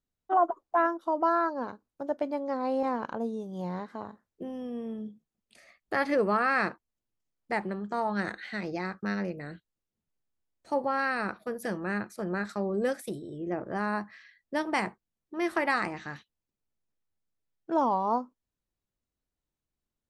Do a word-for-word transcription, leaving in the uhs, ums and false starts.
ถ้าเราแบบจ้างเขาบ้างอะมันจะเป็นยังไงอะอะไรอย่างเงี้ยค่ะอืมแต่ถือว่าแบบน้ำตองอ่ะหายากมากเลยนะ เพราะว่าคนส่วนมากส่วนมากเขาเลือกสีแบบว่าเลือกแบบไม่ค่อยได้อะค่ะหรอ